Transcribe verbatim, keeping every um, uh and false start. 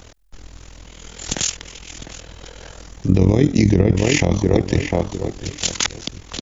Давай играть в шахматы.